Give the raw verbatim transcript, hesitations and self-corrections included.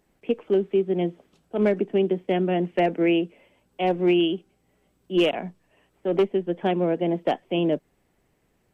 peak flu season is somewhere between December and February every year. So this is the time where we're going to start seeing a